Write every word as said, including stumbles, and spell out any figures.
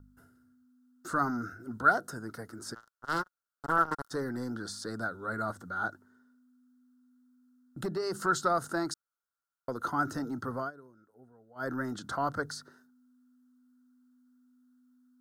from Brett. I think I can say, say your name, just say that right off the bat. Good day. First off, thanks for all the content you provide over a wide range of topics.